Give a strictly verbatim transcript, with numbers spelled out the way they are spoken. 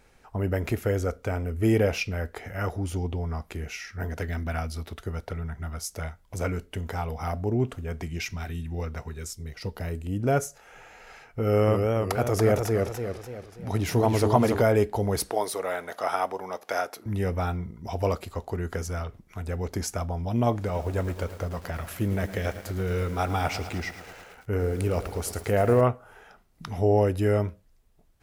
amiben kifejezetten véresnek, elhúzódónak és rengeteg emberáldozatot követelőnek nevezte az előttünk álló háborút, hogy eddig is már így volt, de hogy ez még sokáig így lesz. Ö, hát azért, azért, azért, azért, azért hogy is fogalmazok, Amerika elég komoly szponzora ennek a háborúnak, tehát nyilván, ha valakik, akkor ők ezzel nagyjából tisztában vannak, de ahogy említetted, akár a finneket, már mások is nyilatkoztak erről, hogy